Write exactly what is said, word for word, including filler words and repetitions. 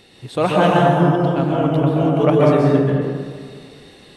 بصراحة أنا هموت هموت هموت وراح أسافر.